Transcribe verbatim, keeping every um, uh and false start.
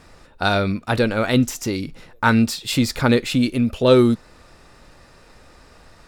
um, I don't know, entity, and she's kind of, she implodes.